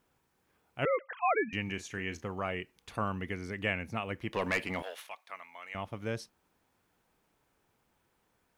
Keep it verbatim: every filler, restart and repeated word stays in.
I don't know if cottage industry is the right term because, again, it's not like people are making a whole fuck ton of money off of this.